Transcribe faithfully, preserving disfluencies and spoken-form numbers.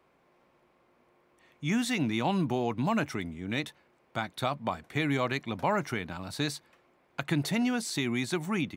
Using the onboard monitoring unit, backed up by periodic laboratory analysis, a continuous series of readings